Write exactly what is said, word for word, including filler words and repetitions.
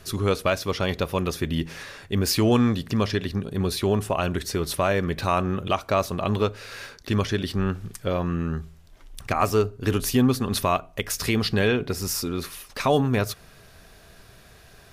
zuhörst, weißt du wahrscheinlich davon, dass wir die Emissionen, die klimaschädlichen Emissionen, vor allem durch C O zwei, Methan, Lachgas und andere klimaschädlichen ähm, Gase reduzieren müssen, und zwar extrem schnell. Das ist, das ist kaum mehr zu